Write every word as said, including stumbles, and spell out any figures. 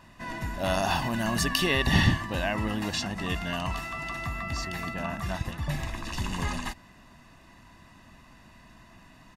uh, when I was a kid, but I really wish I did now. Let's see what we got. Nothing. Just keep moving.